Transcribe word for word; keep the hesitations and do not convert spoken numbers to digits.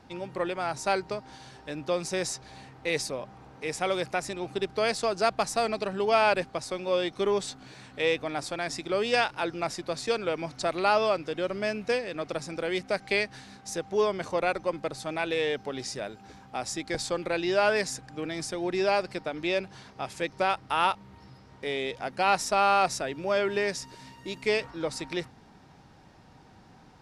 Ningún problema de asalto, entonces eso es algo que está circunscripto a eso. Ya ha pasado en otros lugares, pasó en Godoy Cruz eh, con la zona de ciclovía, una situación, lo hemos charlado anteriormente en otras entrevistas, que se pudo mejorar con personal eh, policial. Así que son realidades de una inseguridad que también afecta a, eh, a casas, a inmuebles, y que los ciclistas